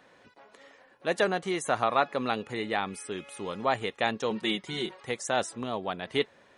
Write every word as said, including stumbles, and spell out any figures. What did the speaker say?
และเจ้าหน้าที่สหรัฐกำลังพยายามสืบสวนว่าเหตุการณ์โจมตีที่เท็กซัสเมื่อวันอาทิตย์